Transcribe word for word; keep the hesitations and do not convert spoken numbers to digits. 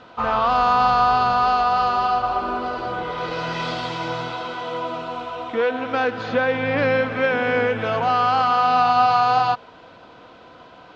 كلمة شيب الراس